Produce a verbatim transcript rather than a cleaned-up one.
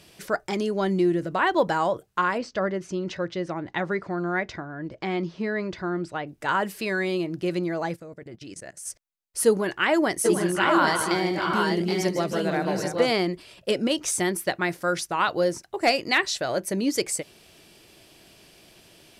For anyone new to the Bible Belt, I started seeing churches on every corner I turned and hearing terms like God-fearing and giving your life over to Jesus. So when I went seeking God and God being the music lover that I've always been, it makes sense that my first thought was, okay, Nashville, it's a music city.